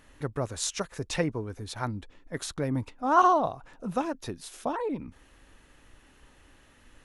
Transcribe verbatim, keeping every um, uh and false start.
The brother struck the table with his hand, exclaiming, "Ah, that is fine!"